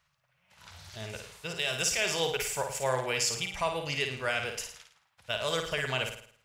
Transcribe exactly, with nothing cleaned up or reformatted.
And this, yeah, this guy's a little bit far, far away, so he probably didn't grab it. That other player might have